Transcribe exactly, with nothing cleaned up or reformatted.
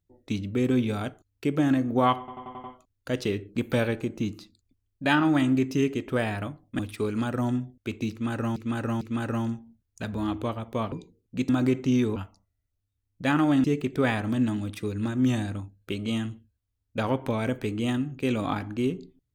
tic bedo yot ki bene gwok ka ce gipeke ki tic. Dano weng gitye ki twero me ocul marom pi tic marom marom marom labongo apokapoka git ma gitiyo. Dano weng tye ki twero me nongo cul ma myero pi gin dok opore pi gin ki luotgi